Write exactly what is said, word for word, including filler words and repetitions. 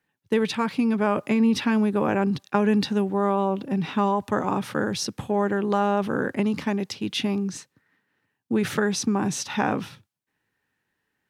They were talking about anytime we go out, on, out into the world and help or offer support or love or any kind of teachings, we first must have